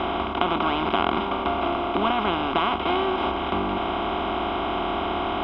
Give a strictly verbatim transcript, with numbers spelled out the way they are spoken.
of a brainstem. Whatever that is,